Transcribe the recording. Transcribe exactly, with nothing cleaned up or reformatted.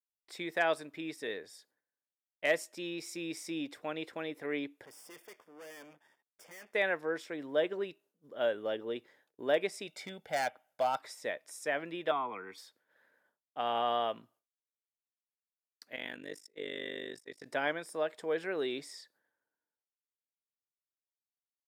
two thousand pieces. S D C C twenty twenty-three Pacific Rim tenth Anniversary Legally, uh, Legally, Legacy two-pack box set, seventy dollars. Um, and this is, it's a Diamond Select Toys release.